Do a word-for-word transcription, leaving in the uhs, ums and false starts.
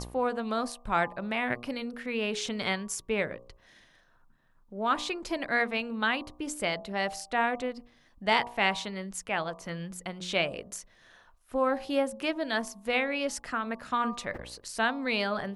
for the most part, American in creation and spirit. Washington Irving might be said to have started that fashion in skeletons and shades, for he has given us various comic haunters, some real and